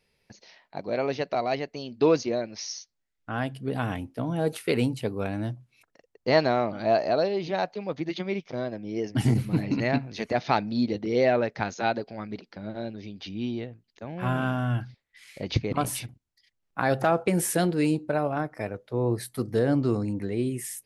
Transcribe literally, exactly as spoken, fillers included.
Agora ela já tá lá, já tem doze anos. Ai, que... be- Ah, então é diferente agora, né? É, não, é- ela já tem uma vida de americana mesmo e tudo mais, né? Já tem a família dela, é casada com um americano hoje em dia, então Ah, é nossa. diferente. Ah, eu tava pensando em ir pra lá, cara. Eu tô estudando inglês,